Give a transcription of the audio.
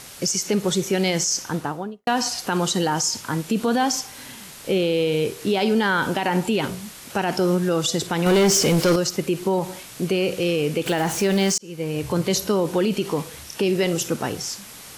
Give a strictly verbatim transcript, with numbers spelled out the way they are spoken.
existen posiciones antagónicas, estamos en las antípodas eh, y hay una garantía para todos los españoles en todo este tipo de eh, declaraciones y de contexto político que vive nuestro país.